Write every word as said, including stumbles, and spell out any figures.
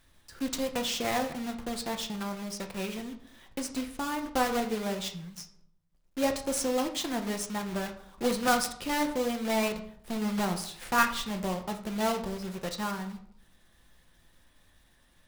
who take a share in the procession on this occasion is defined by regulations. Yet the selection of this number was most carefully made from the most fashionable of the nobles of the time.